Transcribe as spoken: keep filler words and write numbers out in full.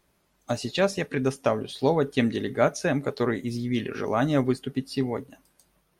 А сейчас я предоставлю слово тем делегациям, которые изъявили желание выступить сегодня.